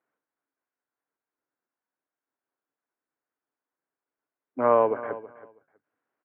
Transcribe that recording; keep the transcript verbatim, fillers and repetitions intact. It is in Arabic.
اه بحب.